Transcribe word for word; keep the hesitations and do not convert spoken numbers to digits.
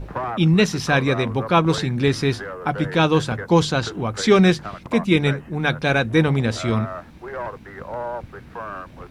innecesaria de vocablos ingleses aplicados a cosas o acciones que tienen una clara denominación.